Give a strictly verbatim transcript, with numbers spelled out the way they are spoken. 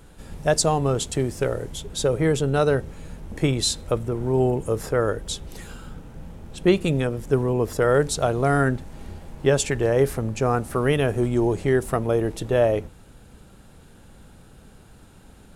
That's almost two-thirds. So here's another piece of the rule of thirds. Speaking of the rule of thirds, I learned yesterday from John Farina, who you will hear from later today,